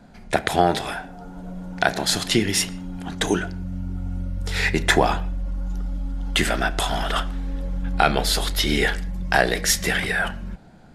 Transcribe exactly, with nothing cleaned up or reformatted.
t'apprendre à t'en sortir ici, en tôle. Et toi, tu vas m'apprendre à m'en sortir à l'extérieur.